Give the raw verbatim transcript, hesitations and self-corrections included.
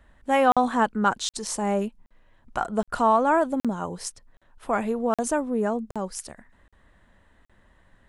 They all had much to say, but the caller the most, for he was a real boaster.